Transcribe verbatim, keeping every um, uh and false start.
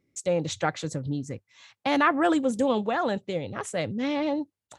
understand the structures of music. And I really was doing well in theory. And I said, man,